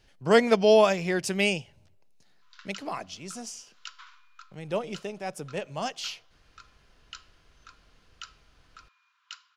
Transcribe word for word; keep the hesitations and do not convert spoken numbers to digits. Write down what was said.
Bring the boy here to me. I mean, come on, Jesus. I mean, don't you think that's a bit much?